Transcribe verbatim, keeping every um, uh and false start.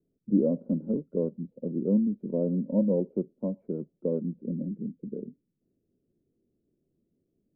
The Oxon House Gardens are the only surviving unaltered potsherd gardens in England today.